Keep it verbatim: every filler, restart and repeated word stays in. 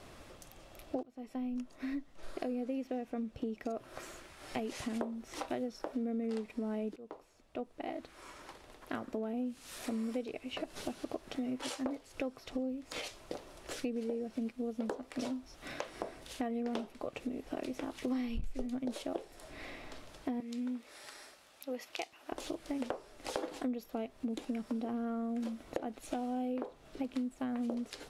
What was I saying? Oh yeah, these were from Peacocks, eight pounds. I just removed my dog's dog bed out the way from the video shop, so I forgot to move it, and it's dog's toys. Scooby-Doo, I think it was, and something else. Earlier on I forgot to move those out the way so they're not in shop. Um, I always forget about that sort of thing. I'm just like walking up and down, side to side, making sounds.